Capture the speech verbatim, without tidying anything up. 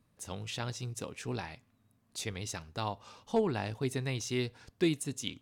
从伤心走出来，却没想到后来会在那些对自己